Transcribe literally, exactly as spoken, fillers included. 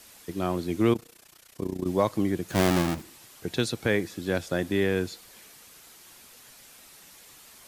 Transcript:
technology group. We, we welcome you to come and participate, suggest ideas,